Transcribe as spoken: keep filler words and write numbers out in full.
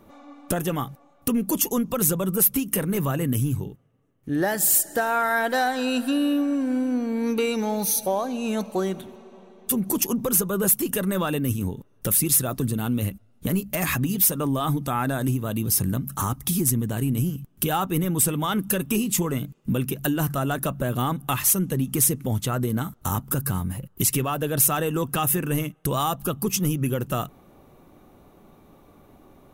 तर्जमा, तुम कुछ उन पर जबरदस्ती करने वाले नहीं हो। लस्ता अलैहिम बिमुसैतिर, तुम कुछ उन पर जबरदस्ती करने वाले नहीं हो। तफसीर सिरातुल जनान में है, यानी ए हबीब सल्लल्लाहु ताला अलैहि वसल्लम, आपकी ये जिम्मेदारी नहीं कि आप इन्हें मुसलमान करके ही छोड़ें, बल्कि अल्लाह ताला का पैगाम अहसन तरीके से पहुंचा देना आपका काम है। इसके बाद अगर सारे लोग काफिर रहें तो आपका कुछ नहीं बिगड़ता।